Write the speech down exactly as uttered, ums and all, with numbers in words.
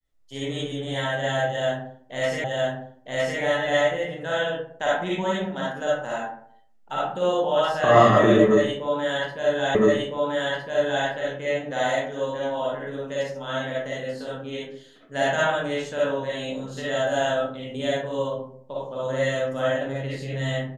चीनी चीनी आजा आजा, ऐसे आजा, ऐसे गाने गाए थे जिनका तभी कोई मतलब था। अब तो बहुत सारे हाँ हाँ नए बिल्कुल। तरीकों में आजकल तरीकों में आजकल आजकल के गायक जो हो गए वो ऑटो ट्यून का इस्तेमाल करते हैं, जैसे कि लता मंगेशकर हो गई, उनसे ज्यादा इंडिया को पूरे वर्ल्ड में किसी ने